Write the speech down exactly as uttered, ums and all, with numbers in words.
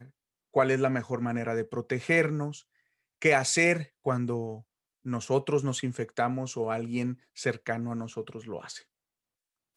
cuál es la mejor manera de protegernos, qué hacer cuando nosotros nos infectamos o alguien cercano a nosotros lo hace.